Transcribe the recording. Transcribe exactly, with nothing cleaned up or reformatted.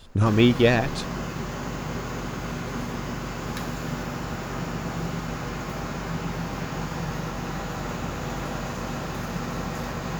Not me yet.